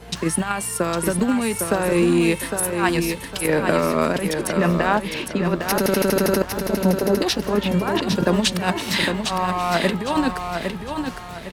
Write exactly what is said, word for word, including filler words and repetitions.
из нас задумается и станет э, родителем, да, и вот э, молодежь это очень важно, потому что э, ребенок, ребенок